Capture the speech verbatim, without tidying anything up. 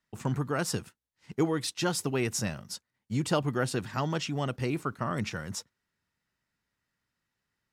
from Progressive. It works just the way it sounds. You tell Progressive how much you want to pay for car insurance,